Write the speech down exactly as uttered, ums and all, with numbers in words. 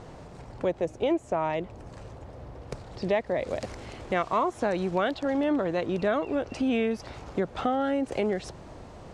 with this inside to decorate with. Now also you want to remember that you don't want to use your pines and your